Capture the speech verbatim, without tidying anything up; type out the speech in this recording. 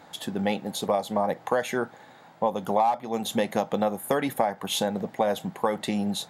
to the maintenance of osmotic pressure, while the globulins make up another thirty-five percent of the plasma proteins